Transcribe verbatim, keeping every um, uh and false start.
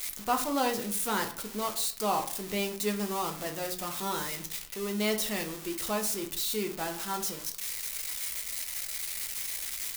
The buffaloes in front could not stop from being driven on by those behind, who in their turn would be closely pursued by the hunters.